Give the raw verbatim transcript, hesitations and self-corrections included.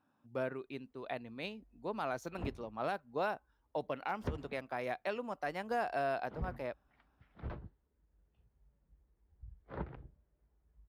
baru into anime, gue malah seneng gitu loh. Malah gue open arms untuk yang kayak, eh lu mau tanya nggak? Uh, atau nggak kayak